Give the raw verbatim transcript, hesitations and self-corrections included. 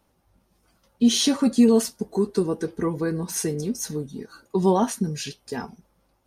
І ще хотіла спокутувати провину синів своїх власним життям.